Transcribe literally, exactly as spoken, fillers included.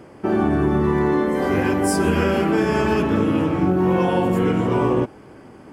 Sätze werden aufgenommen.